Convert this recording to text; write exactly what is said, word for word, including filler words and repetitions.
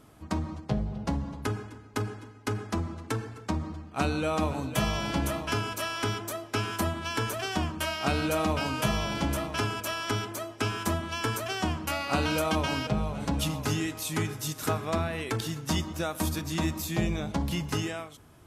Alors on Alors on Alors on qui dit études dit travail, qui dit taf te dit les thunes, qui dit argent.